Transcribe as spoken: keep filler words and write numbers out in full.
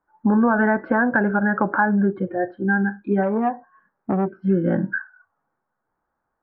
Mundu aberatzean Kaliforniako Palm Beach eta Txinona ia-ia iritsi ziren.